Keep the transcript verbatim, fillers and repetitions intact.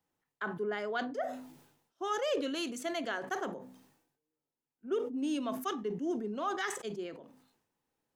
Abdoulaye Wade hoorejo leydi Sénégal tata bo lutniima fodde duuɓi noogas e jeegom